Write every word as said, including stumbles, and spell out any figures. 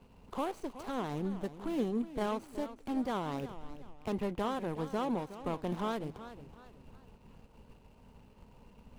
course of time, the queen fell sick and died, and her daughter was almost broken-hearted.